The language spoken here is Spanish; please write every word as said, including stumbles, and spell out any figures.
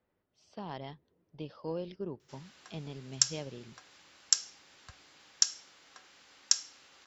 Sara dejó el grupo en el mes de abril.